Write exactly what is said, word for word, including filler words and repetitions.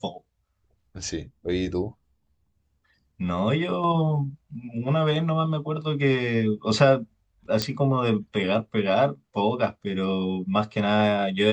Oh. Sí. Oye, ¿y tú? No, yo una vez nomás me acuerdo que, o sea, así como de pegar, pegar, pocas, pero más que nada yo